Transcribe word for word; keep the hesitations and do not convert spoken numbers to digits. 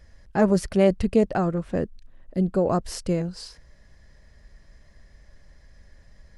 I was glad to get out of it and go upstairs.